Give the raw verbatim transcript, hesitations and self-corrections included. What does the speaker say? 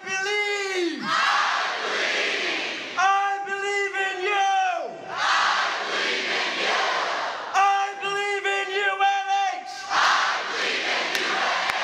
believe. I believe. I believe in you. I believe in you. I believe in U N H. I believe in U N H.